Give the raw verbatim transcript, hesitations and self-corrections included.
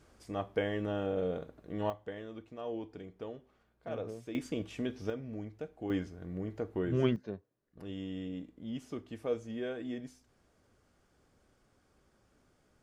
na perna, em uma perna do que na outra. Então, cara, uhum. seis centímetros é muita coisa, é muita coisa. Muita. E isso que fazia, e eles